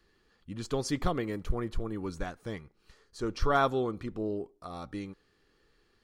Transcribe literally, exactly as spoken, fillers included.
you just don't see coming, and twenty twenty was that thing. So travel and people uh, being